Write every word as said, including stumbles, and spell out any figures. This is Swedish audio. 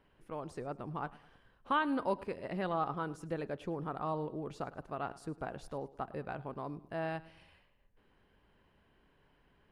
från sig att de har, han och hela hans delegation har all orsak att vara superstolta över honom.